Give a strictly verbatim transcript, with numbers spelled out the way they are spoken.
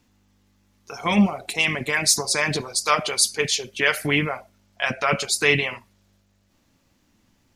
The homer came against Los Angeles Dodgers pitcher Jeff Weaver at Dodger Stadium.